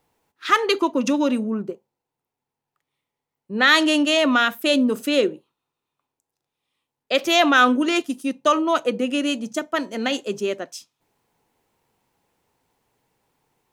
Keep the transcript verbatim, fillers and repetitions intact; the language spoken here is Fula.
hande koko jogori wulde nange nge ma feeñ no feewi ete ma nguleki ki tolno e degereji capanɗe nayi e jeetati